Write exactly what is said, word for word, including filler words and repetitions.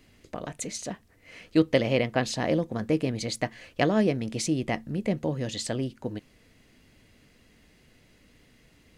palatsissa. Juttele heidän kanssaan elokuvan tekemisestä ja laajemminkin siitä, miten pohjoisessa liikkuminen